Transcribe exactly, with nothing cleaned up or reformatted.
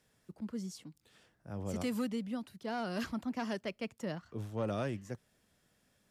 de composition. Ah, voilà. C'était vos débuts en tout cas euh, en tant qu'acteur. Voilà, exactement.